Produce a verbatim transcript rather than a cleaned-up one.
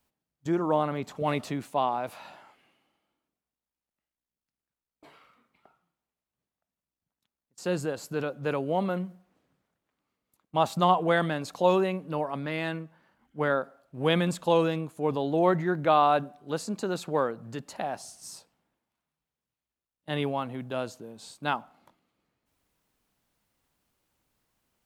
Deuteronomy twenty-two five. It says this, that a, that a woman must not wear men's clothing, nor a man wear women's clothing, for the Lord your God, listen to this word, detests anyone who does this. Now,